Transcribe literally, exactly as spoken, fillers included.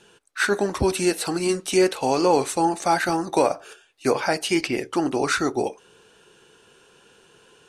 施工初期曾因接头漏风发生过有害气体中毒事故。